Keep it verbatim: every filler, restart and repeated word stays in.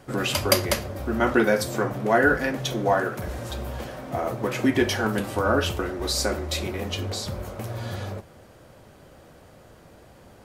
reverse spray game. Remember, that's from wire end to wire end, uh, which we determined for our spring was seventeen inches.